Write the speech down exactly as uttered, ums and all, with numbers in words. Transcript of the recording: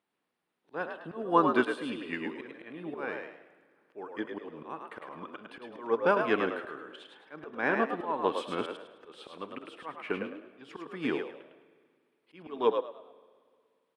Let no one deceive you in any way, for it will not come until the rebellion occurs, and the man of lawlessness, the son of destruction, is revealed. He will